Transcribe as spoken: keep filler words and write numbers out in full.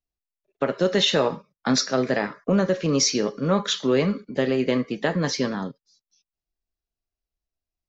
Per tot això, ens caldrà una definició no excloent de la identitat nacional.